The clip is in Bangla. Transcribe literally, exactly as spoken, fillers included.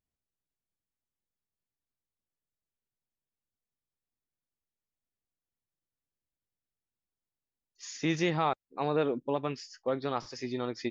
সিজি, হ্যাঁ, আমাদের পোলাপান কয়েকজন আছে, সিজি অনেক